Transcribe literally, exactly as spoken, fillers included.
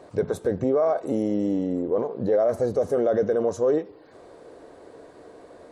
de perspectiva y, bueno, llegar a esta situación en la que tenemos hoy